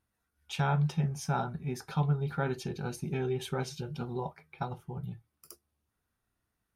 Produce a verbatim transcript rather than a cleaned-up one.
Chan Tin-san is commonly credited as the earliest resident of Locke, California.